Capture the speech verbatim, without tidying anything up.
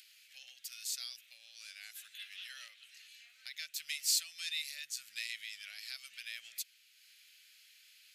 pole to the South Pole in Africa and Europe, I got to meet so many heads of Navy that I haven't been able to